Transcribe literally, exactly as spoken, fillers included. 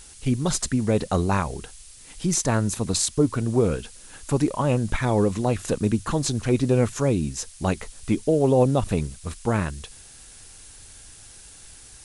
He must be read aloud. He stands for the spoken word, for the iron power of life that may be concentrated in a phrase, like the all or nothing of Brand.